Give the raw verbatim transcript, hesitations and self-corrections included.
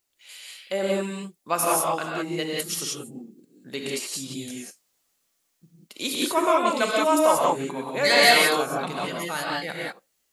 Ähm, was auch an den netten Zuschriften liegt, die ich bekommen habe. Ich glaube, du hast auch bekommen. Ja, ja, ja, ja, genau. Ja, ja.